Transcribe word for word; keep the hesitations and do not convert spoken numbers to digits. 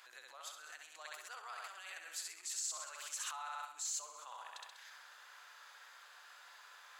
And he'd like, is that right? Come in. And it was, it was just so, like, his heart, he was so kind.